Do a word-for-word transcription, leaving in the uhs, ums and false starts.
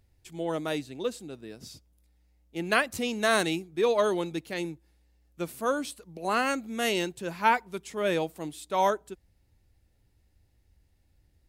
much more amazing. Listen to this. In nineteen ninety, Bill Irwin became the first blind man to hike the trail from start to